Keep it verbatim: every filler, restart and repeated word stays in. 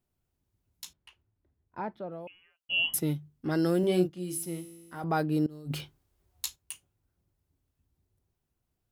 A chọrọ ise mana onye nke ise agbaghị n'oge.